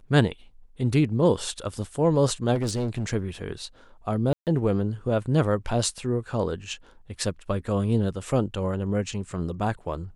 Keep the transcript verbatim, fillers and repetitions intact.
Many, indeed most, of the foremost magazine contributors are men and women who have never passed through a college, except by going in at the front door and emerging from the back one,